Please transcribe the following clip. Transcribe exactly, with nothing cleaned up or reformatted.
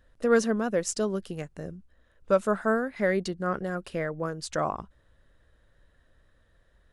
There was her mother still looking at them, but for her, Harry did not now care one straw.